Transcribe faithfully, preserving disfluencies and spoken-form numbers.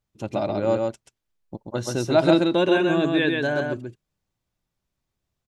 تطلع عربيات. بس في الاخر اضطر انه يبيع الذهب